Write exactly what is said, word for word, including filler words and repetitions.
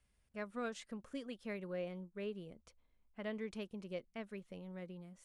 Gavroche, completely carried away and radiant, had undertaken to get everything in readiness.